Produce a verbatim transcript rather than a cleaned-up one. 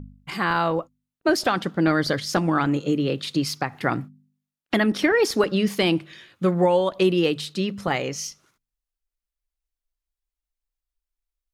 how most entrepreneurs are somewhere on the A D H D spectrum. And I'm curious what you think the role A D H D plays